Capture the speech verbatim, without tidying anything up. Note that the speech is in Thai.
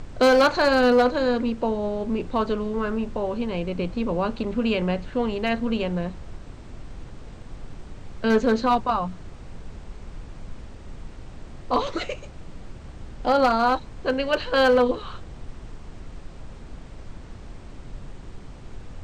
เออแล้วเธอแล้วเธอมีโปรมีพอจะรู้ไหมมีโปรที่ไหนเด็ดๆที่บอกว่ากินทุเรียนไหมช่วงนี้ได้ทุเรียนนะเออเธอชอบเปล่าอ๋อเออเหรอฉันนึกว่าเธอรู้